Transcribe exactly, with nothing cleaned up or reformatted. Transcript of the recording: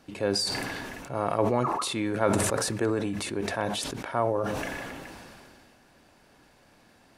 because uh, I want to have the flexibility to attach the power